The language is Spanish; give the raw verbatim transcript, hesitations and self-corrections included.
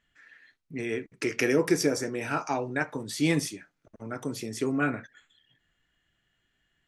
eh, que creo que se asemeja a una conciencia, a una conciencia humana.